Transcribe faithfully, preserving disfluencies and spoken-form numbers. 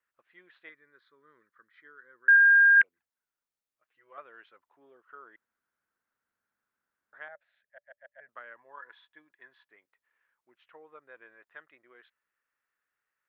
A few stayed in the saloon from sheer irritation. A few others of cooler courage, perhaps added by a more astute instinct, which told them that in attempting to escape,